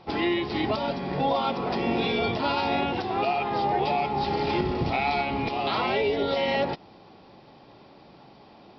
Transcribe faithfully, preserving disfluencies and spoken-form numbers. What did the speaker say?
Wiki but what new time? That's what new time. I live.